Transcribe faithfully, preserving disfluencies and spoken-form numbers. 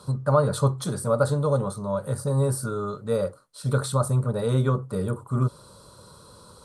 金玉にはしょっちゅうですね。私のところにもその エスエヌエス で集客しませんかみたいな営業ってよく来る